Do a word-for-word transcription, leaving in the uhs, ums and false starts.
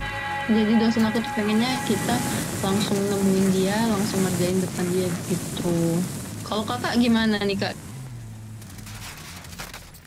Jadi dosen aku tuh pengennya kita langsung nemuin dia, langsung ngerjain depan dia gitu. Kalau kakak gimana nih kak?